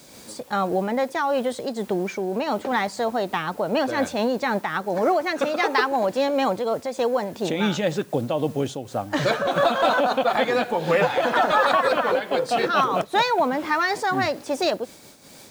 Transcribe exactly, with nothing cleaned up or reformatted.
呃，我们的教育就是一直读书，没有出来社会打滚，没有像钱毅这样打滚。我如果像钱毅这样打滚，我今天没有这个这些问题。钱毅现在是滚到都不会受伤，还可以再滚回来，滚来滚去。好，所以我们台湾社会其实也不。